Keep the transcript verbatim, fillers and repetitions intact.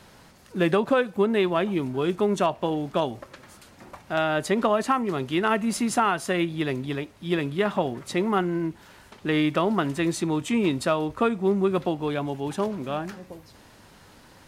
離島區管理委員會工作報告。誒，請各位參與文件 I D C 三十四二零二零二零二一號。請問離島民政事務專員就區管會嘅報告有冇補充？唔該。